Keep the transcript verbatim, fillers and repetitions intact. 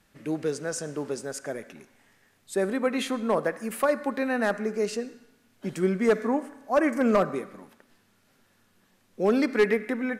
do business and do business correctly. So everybody should know that if I put in an application, it will be approved or it will not be approved. Only predictability